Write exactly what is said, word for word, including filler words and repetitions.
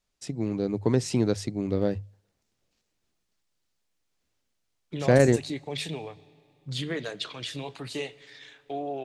Segunda, no comecinho da segunda, vai. Nossa, isso Sério? aqui continua. De verdade, continua porque